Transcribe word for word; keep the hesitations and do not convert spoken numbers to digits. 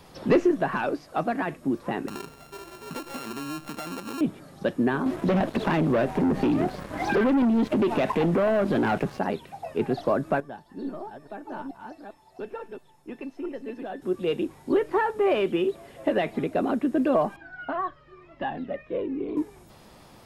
This is the house of a Rajput family. But now they have to find work in the fields. The women used to be kept indoors and out of sight. It was called parda. You know, parda. But look, look, you can see that this Rajput lady with her baby has actually come out to the door. Ah, times are changing.